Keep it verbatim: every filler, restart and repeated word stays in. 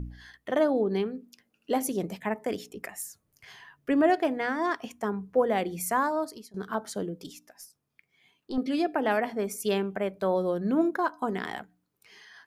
reúnen las siguientes características. Primero que nada, están polarizados y son absolutistas. Incluye palabras de siempre, todo, nunca o nada.